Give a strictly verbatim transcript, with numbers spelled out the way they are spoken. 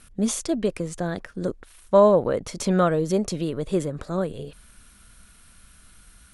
Mister Bickersdyke looked forward to tomorrow's interview with his employee.